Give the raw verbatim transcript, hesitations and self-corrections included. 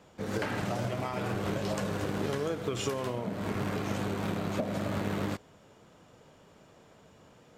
Al momento sono